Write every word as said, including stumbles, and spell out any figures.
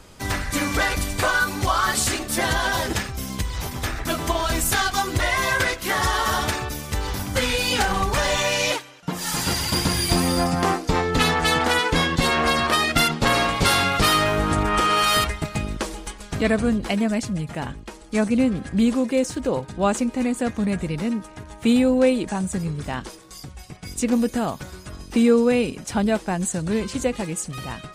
Direct from Washington, the voice of America, V O A. 여러분 안녕하십니까? 여기는 미국의 수도 워싱턴에서 보내드리는 V O A 방송입니다. 지금부터 V O A 저녁 방송을 시작하겠습니다.